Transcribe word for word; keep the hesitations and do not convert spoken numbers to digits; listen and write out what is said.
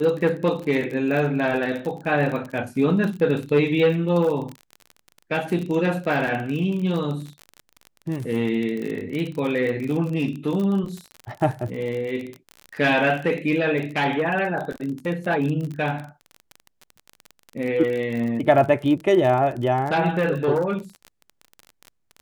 Creo que es porque es la, la, la época de vacaciones, pero estoy viendo casi puras para niños. Mm. Eh, híjole, Looney Tunes, eh, Karate Kid, la Callada, la princesa Inca, eh, y Karate Kid que ya, ya... Thunderbolts.